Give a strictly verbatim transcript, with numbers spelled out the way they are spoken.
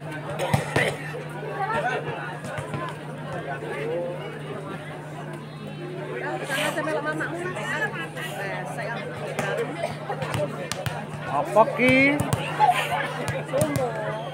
Apa ki?